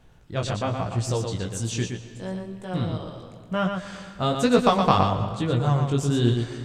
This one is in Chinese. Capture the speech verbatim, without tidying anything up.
要想办法去收集的资讯。真的。嗯，那呃，这个方法基本上就是